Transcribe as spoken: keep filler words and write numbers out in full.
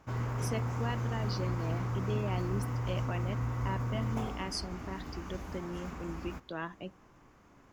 Ce quadragénaire idéaliste et honnête a permis à son parti d'obtenir une victoire éclatante.